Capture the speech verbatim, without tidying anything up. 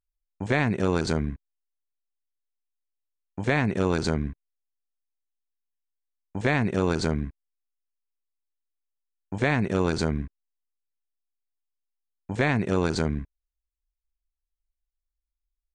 Vanillism. Vanillism. Vanillism. Vanillism. Vanillism.